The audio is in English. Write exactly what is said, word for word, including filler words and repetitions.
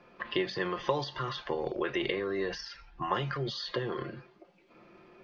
gives him a false passport with the alias Michael Stone.